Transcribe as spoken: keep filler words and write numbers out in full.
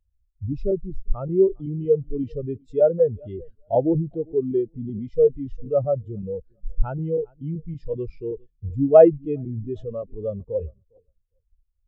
বিষয়টি স্থানীয় ইউনিয়ন পরিষদের চেয়ারম্যানকে অবহিত করলে তিনি বিষয়টির সুরাহার জন্য স্থানীয় ইউপি সদস্য জুবাইরকে নির্দেশনা প্রদান করেন।